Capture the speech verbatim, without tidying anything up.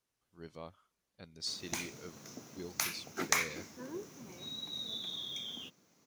River and the city of Wilkes-Barre. Okay.